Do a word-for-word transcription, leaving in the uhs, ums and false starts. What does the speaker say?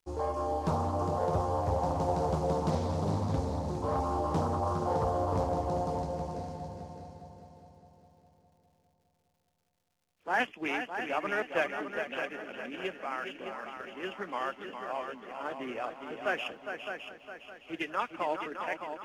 Last week, the governor of Texas conducted an immediate firestorm for his remarks involving the idea of secession. He did not call for technical